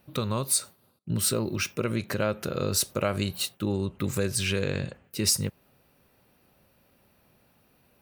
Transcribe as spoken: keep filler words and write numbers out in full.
Tú noc musel už prvýkrát spraviť tú, tú vec, že tesne